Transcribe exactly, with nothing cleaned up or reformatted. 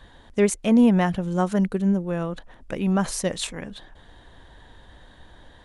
There is any amount of love and good in the world, but you must search for it.